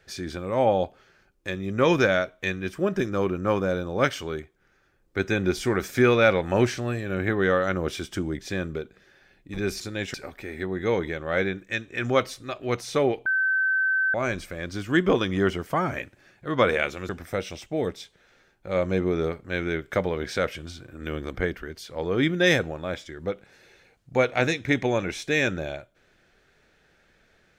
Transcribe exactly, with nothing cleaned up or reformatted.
season at all. And you know that, and it's one thing, though, to know that intellectually, but then to sort of feel that emotionally, you know, here we are. I know it's just two weeks in, but you just, the nature, okay, here we go again, right? And and, and what's not, what's so Lions fans is rebuilding years are fine. Everybody has them. It's professional sports, uh, maybe with a maybe a couple of exceptions in New England Patriots, although even they had one last year. But but I think people understand that.